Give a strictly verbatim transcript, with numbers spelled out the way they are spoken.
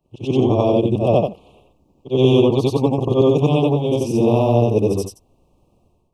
Pero por eso como por todo en la universidad, de los